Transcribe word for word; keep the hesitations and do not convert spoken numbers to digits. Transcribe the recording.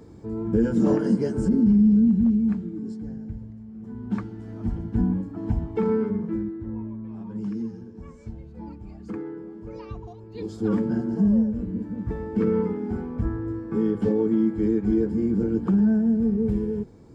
If only can see the sky. How many years must one man have before he could hear people cry?